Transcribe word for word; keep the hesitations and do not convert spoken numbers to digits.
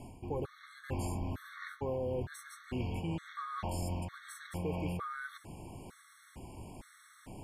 for the for the P fifty-five.